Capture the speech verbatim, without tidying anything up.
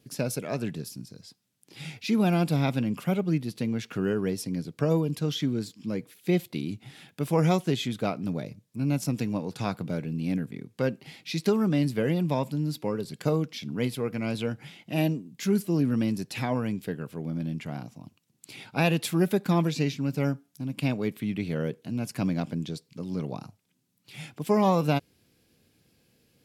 success at other distances. She went on to have an incredibly distinguished career racing as a pro until she was like fifty, before health issues got in the way. And that's something what we'll talk about in the interview. But she still remains very involved in the sport as a coach and race organizer, and truthfully remains a towering figure for women in triathlon. I had a terrific conversation with her, and I can't wait for you to hear it, and that's coming up in just a little while. Before all of that,